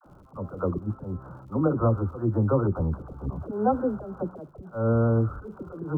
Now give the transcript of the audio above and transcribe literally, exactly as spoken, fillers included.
są pedagogicznej. Numer dla Rzeszowej. Dzień dobry, Pani Katarzyno. Dzień dobry, witam serdecznie. Wszyscy sobie